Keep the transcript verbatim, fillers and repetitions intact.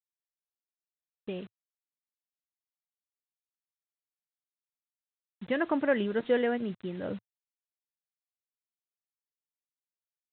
Sí. Yo no compro libros, yo leo en mi Kindle.